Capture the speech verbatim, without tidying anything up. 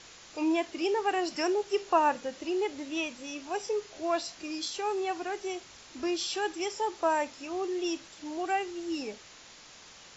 У меня три новорожденных гепарда, три медведя и восемь кошек. И еще у меня вроде бы еще две собаки, улитки, муравьи.